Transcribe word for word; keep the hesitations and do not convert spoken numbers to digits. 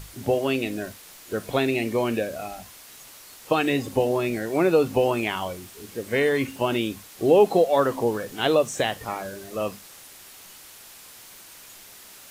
bowling, and they're they're planning on going to uh, Fun Is Bowling or one of those bowling alleys. It's a very funny local article written. I love satire, and I love